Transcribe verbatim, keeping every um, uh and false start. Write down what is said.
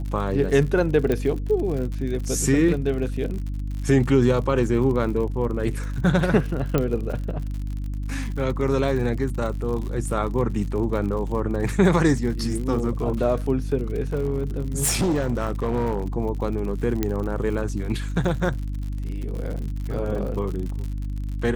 Paila. Entra en depresión, pues, si después sí. entra en depresión. Sí, inclusive aparece jugando Fortnite. La verdad. Me acuerdo la escena que estaba todo, estaba gordito jugando Fortnite. Me pareció chistoso. Sí, como... Andaba full cerveza, güey, también. Sí, andaba como, como cuando uno termina una relación. Sí, güey. Qué Ay, pobre. Pero